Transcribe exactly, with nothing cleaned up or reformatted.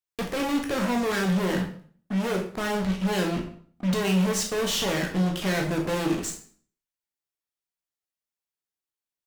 If they make their home around him, you'll find him doing his full share in the care of their babies.